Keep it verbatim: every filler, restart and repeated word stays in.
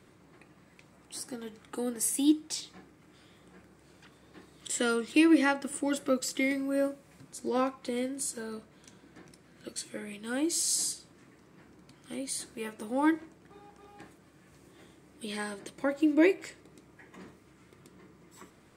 Just gonna go in the seat. So here we have the four-spoke steering wheel. It's locked in, so it looks very nice. Nice. We have the horn. We have the parking brake.